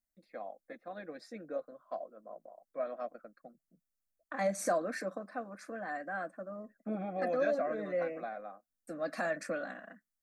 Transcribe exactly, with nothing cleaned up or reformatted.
挑，得挑那种性格很好的猫猫，不然的话会很痛苦。哎，小的时候看不出来的，它都不不不，我觉得小时候就能看出来了。怎么看出来？